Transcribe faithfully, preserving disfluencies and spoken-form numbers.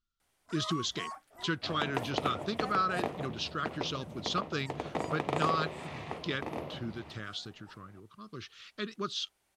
is to escape, to try to just not think about it, you know, distract yourself with something, but not get to the task that you're trying to accomplish. And what's